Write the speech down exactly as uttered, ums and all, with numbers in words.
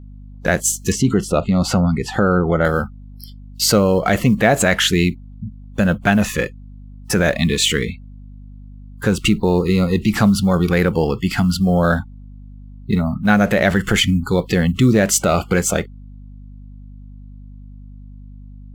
that's the secret stuff. You know, someone gets hurt or whatever. So I think that's actually been a benefit to that industry, because people, you know, it becomes more relatable. It becomes more, you know, not that the average person can go up there and do that stuff, but it's like,